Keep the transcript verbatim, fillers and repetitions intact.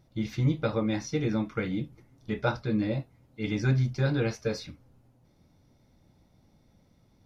Il finit par remercier les employés, les partenaires et les auditeurs de la station.